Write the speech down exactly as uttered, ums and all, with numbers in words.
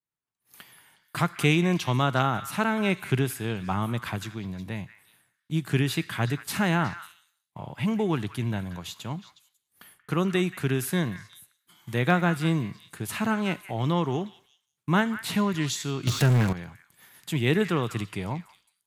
각 개인은 저마다 사랑의 그릇을 마음에 가지고 있는데 이 그릇이 가득 차야 어, 행복을 느낀다는 것이죠. 그런데 이 그릇은 내가 가진 그 사랑의 언어로만 채워질 수 있다는 거예요. 좀 예를 들어 드릴게요.